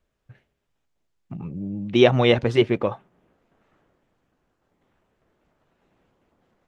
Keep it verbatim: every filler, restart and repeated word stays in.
Mm, días muy específicos.